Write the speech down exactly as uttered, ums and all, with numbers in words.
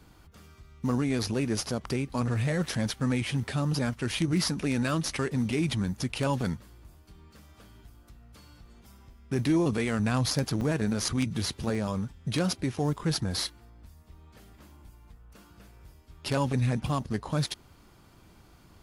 Maria's latest update on her hair transformation comes after she recently announced her engagement to Kelvin. The duo they are now set to wed in a sweet display on Just Before Christmas. Kelvin had popped the question